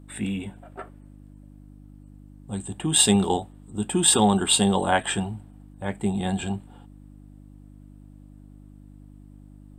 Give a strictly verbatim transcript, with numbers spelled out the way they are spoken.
V, like the two single, the two-cylinder single action acting engine.